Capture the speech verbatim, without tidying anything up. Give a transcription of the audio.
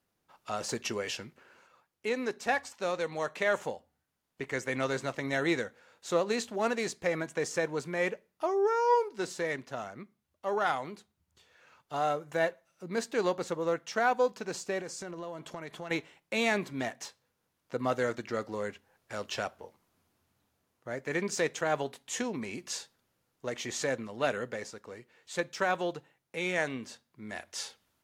uh, situation. In the text, though, they're more careful because they know there's nothing there either. So at least one of these payments, they said, was made around the same time, around, uh, that Mister Lopez Obrador traveled to the state of Sinaloa in twenty twenty and met the mother of the drug lord El Chapo. Right? They didn't say traveled to meet, like she said in the letter, basically. She said traveled and met.